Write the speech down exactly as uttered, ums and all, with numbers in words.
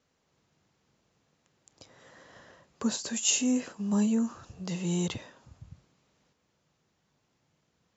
постучи в мою дверь